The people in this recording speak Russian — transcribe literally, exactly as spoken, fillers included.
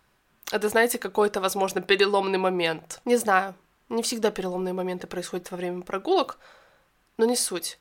Это, знаете, какой-то, возможно, переломный момент. Не знаю, не всегда переломные моменты происходят во время прогулок, но не суть.